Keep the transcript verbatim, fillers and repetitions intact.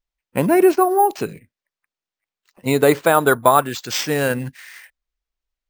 And they just don't want to. You know, they found their bondage to sin